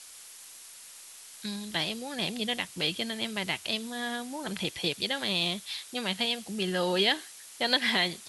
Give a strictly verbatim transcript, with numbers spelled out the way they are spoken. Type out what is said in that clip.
Ừm, tại em muốn làm gì đó đặc biệt cho nên em bày đặt em, ơ, muốn làm thiệp thiệp vậy đó mà, nhưng mà thấy em cũng bị lười á, cho nên là